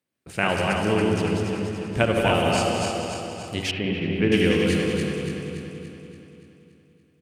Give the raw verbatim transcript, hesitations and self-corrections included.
thousands, millions of pedophiles exchanging videos